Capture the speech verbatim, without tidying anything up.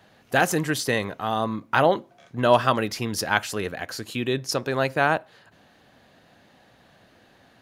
That's interesting. Um, I don't know how many teams actually have executed something like that.